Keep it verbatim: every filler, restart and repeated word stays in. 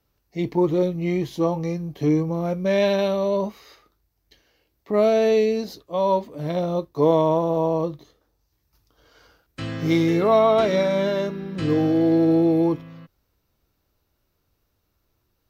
He put a new song into my mouth, praise of our God. Here I am, Lord.